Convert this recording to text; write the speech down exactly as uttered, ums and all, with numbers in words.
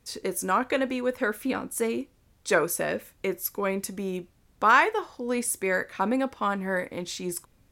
It's not going to be with her fiancé, Joseph. It's going to be by the Holy Spirit coming upon her, and she's